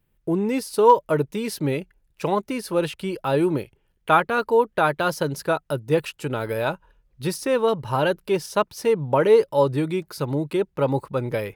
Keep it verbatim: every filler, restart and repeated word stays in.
उन्नीस सौ अड़तीस में चौंतीस वर्ष की आयु में टाटा को टाटा संस का अध्यक्ष चुना गया, जिससे वह भारत के सबसे बड़े औद्योगिक समूह के प्रमुख बन गए।